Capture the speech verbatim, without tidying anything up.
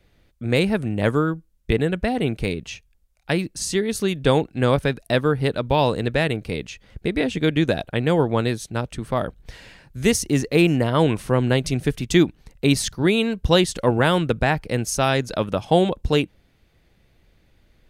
may have never been in a batting cage. I seriously don't know if I've ever hit a ball in a batting cage. Maybe I should go do that. I know where one is not too far. This is a noun from nineteen fifty-two. A screen placed around the back and sides of the home plate